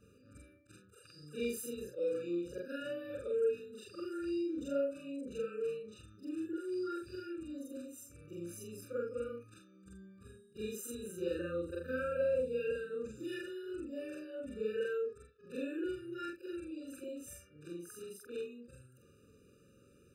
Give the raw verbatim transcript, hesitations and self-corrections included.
This is orange, the color orange, orange, orange, orange. Do you know what color is this? This is purple. This is yellow, the color yellow, yellow, yellow, yellow. Do you know what color is this? This is pink.